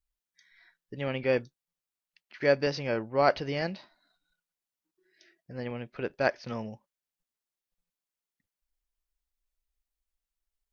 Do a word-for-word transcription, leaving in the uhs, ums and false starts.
Then you want to go grab this and go right to the end, and then you want to put it back to normal.